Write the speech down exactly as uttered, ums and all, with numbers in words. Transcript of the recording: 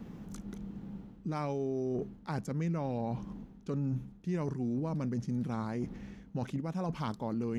เราอาจจะไม่รอจนที่เรารู้ว่ามันเป็นชิ้นร้ายหมอคิดว่าถ้าเราผ่าก่อนเลย